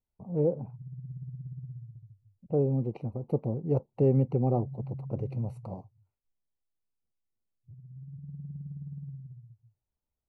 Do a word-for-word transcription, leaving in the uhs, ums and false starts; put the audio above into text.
え、誰もできなかった。ちょっとやってみてもらうこととかできますか？